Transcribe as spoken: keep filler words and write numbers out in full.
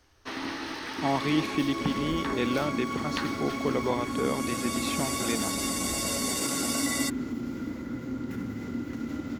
Henri Filippini est l'un des principaux collaborateurs des éditions Glénat.